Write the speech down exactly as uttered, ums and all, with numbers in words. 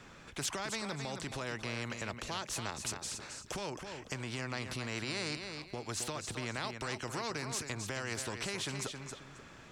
Describing the multiplayer game in a plot synopsis, quote, in the year nineteen eighty-eight, what was thought to be an outbreak of rodents in various locations